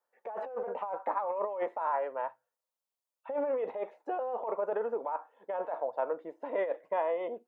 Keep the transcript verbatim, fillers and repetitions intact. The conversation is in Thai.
การที่มันเป็นทากาวแล้วโรยทรายไหมให้มันมี texture คนเขาจะได้รู้สึกว่างานแต่งของฉันมันพิเศษไง